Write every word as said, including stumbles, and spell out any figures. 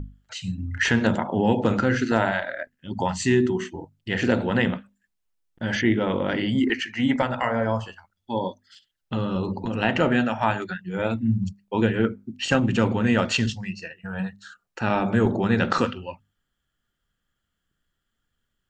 挺深的吧。我本科是在呃广西读书，也是在国内嘛，呃，是一个一是一般的二幺幺学校。然后，呃，我来这边的话，就感觉，嗯，我感觉相比较国内要轻松一些，因为它没有国内的课多。